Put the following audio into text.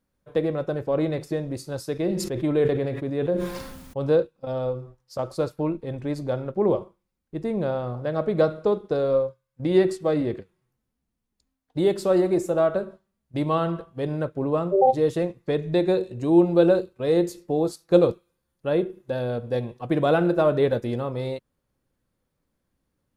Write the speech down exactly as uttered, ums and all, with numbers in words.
එකේ නැත්නම් මේ foreign exchange business එකේ speculator කෙනෙක් විදියට හොඳ successful entries ගන්න පුළුවන්. ඉතින් දැන් අපි ගත්තොත් D X Y එක. D X Y එක ඉස්සරහට demand වෙන්න පුළුවන් විශේෂයෙන් Fed එක June වල rates post කළොත් right දැන් අපිට බලන්න තව data තියෙනවා මේ